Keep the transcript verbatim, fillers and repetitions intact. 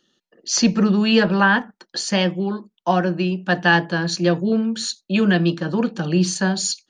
S'hi produïa blat, sègol, ordi, patates, llegums i una mica d'hortalisses.